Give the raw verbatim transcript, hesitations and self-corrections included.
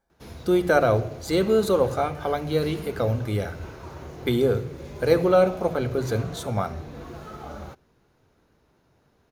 टुइटाराव जेबो जर'खा फालांगियारि एकाउन्ट गैया। बेयो रेगुलार प्रफाइलफोरजों समान।